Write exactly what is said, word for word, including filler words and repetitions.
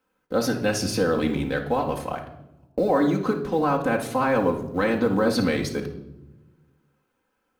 doesn't necessarily mean they're qualified. Or you could pull out that file of random resumes that